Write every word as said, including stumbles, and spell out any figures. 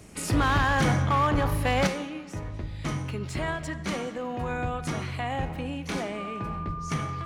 Smile on your face can tell today the world's a happy place.